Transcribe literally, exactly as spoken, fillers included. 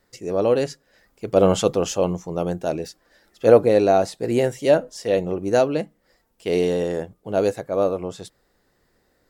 y de valores que para nosotros son fundamentales. Espero que la experiencia sea inolvidable, que una vez acabados los estudios